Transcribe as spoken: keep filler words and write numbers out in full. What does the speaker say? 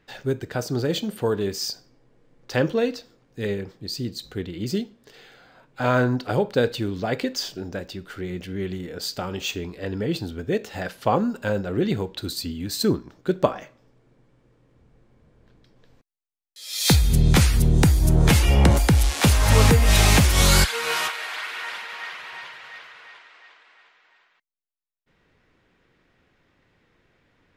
with the customization for this template. Uh, you see, it's pretty easy. And I hope that you like it and that you create really astonishing animations with it. Have fun, and I really hope to see you soon. Goodbye.